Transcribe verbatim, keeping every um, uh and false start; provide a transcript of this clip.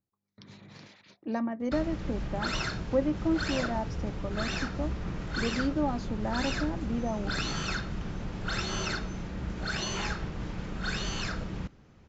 La madera de fruta puede considerarse ecológico debido a su larga vida útil.